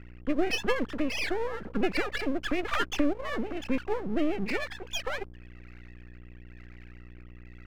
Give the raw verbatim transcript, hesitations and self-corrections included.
You will want to be sure of the junction between our two armies before we adjust.